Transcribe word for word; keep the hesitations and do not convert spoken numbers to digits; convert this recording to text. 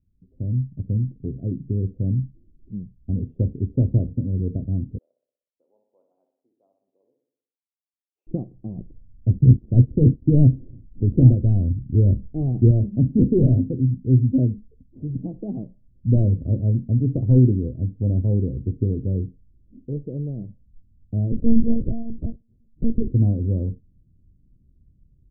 ten, I think, or eight zero ten, mm. and it's shot, it's shot up, it's not really back down to it. At one point I had two thousand dollars. Shut up. I think, I think, yeah. It's come back down, yeah. Oh. Yeah, yeah, it's, it's intense. Did you cash out? No, I, I'm, I'm just like holding it. I just want to hold it, just see where it goes. What's it on now? Uh, it's going right down. I'll take some out as well.